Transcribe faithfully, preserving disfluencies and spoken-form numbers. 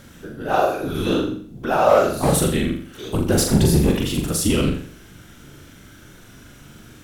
Außerdem, und das könnte Sie wirklich interessieren,